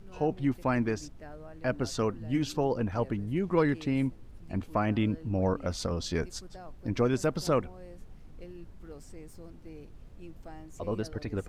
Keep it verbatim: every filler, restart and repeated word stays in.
Hope you find this episode useful in helping you grow your team and finding more associates. Enjoy this episode. Although this particular